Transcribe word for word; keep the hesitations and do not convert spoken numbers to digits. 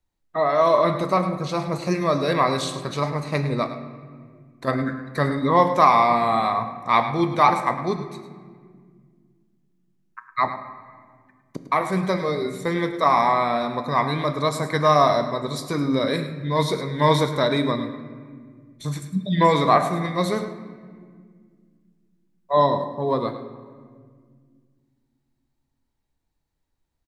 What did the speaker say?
اه اه انت تعرف ما كانش احمد حلمي ولا ايه؟ معلش، ما كانش احمد حلمي، لا. كان كان اللي هو بتاع عبود ده، عارف عبود؟ عب... عارف انت الم- الفيلم بتاع لما كانوا عاملين مدرسة كده، مدرسة ال... ايه الناظر الناظر تقريبا. في فيلم الناظر، عارف فيلم الناظر؟ اه هو ده.